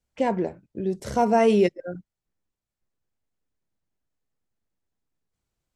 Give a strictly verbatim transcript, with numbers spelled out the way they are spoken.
câble. Le travail,